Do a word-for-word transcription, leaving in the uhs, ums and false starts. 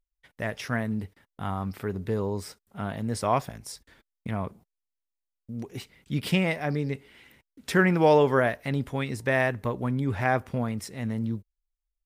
that trend um, for the Bills uh, and this offense. You know, you can't, I mean, turning the ball over at any point is bad, but when you have points and then you